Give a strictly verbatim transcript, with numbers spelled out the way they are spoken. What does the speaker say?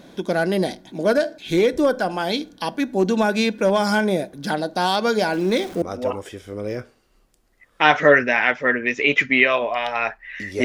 කරන්නේ නැහැ. මොකද හේතුව තමයි අපි පොදු මගී ප්‍රවාහනය ජනතාව යන්නේ. I don't know if you're familiar. I've heard of that. I've heard of this H B O. Uh, yeah.